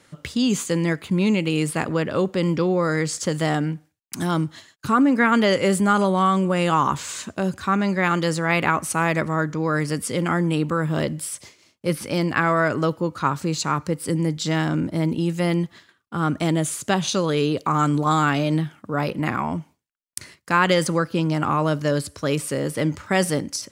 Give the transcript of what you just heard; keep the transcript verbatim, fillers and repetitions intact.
peace in their communities that would open doors to them. Um, Common Ground is not a long way off. Uh, Common Ground is right outside of our doors. It's in our neighborhoods. It's in our local coffee shop. It's in the gym, and even um, and especially online right now. God is working in all of those places and present